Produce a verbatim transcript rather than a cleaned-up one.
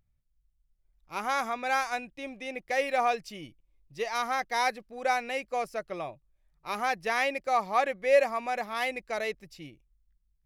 अहाँ हमरा अन्तिम दिन कहि रहल छी जे अहाँ काज पूरा नहि कऽ सकलहुँ। अहाँ जानि कऽ हर बेर हमर हानि करैत छी।